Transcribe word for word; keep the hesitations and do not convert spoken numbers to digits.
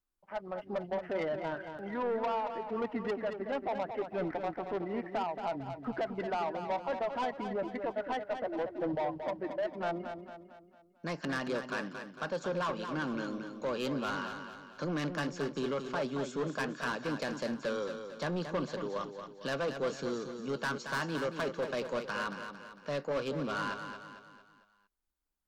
management bose na yuwa teknologi geografinya sama kitchen kama sasuni saukan bukan bilauมองเขาจะค่ายตีเงินที่จะค่ายกับเป็นรถหนึ่งบองต้องเป็นแบบนั้นในขณะเดียวกันปัตตสุดเล่าอีกนั่งหนึ่งก็เห็นว่าถึงแม้การซื้อตีรถไฟอยู่ศูนย์การค้าเวียงจันทน์เซ็นเตอร์จะมีความสะดวกและไว้กว่าซื้ออยู่ตามสถานีรถไฟทั่วไปก็ตามแต่ก็เห็นว่า